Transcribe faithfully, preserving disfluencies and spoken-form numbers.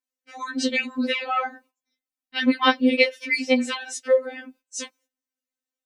I want to know who they are, and we want you to get three things out of this program. So